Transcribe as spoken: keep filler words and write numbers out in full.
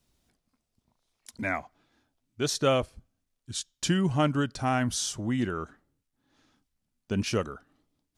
Now, this stuff is two hundred times sweeter than sugar.